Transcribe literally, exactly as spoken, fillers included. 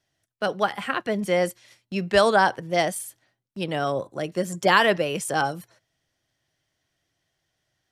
But what happens is you build up this, you know, like this database of